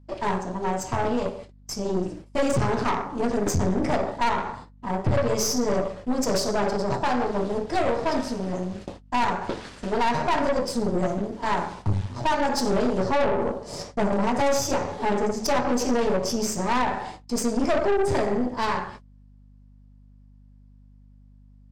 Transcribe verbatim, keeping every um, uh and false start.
啊，怎么来超越？所以非常好，也很诚恳啊啊！特别是牧者说到，就是换了我们个人换主人啊，怎么来换这个主人啊？换了主人以后，呃，我还在想啊，这教会现在有七十二，就是一个工程啊。